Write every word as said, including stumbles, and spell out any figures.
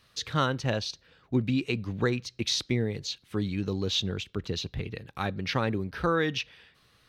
contest would be a great experience for you, the listeners, to participate in. I've been trying to encourage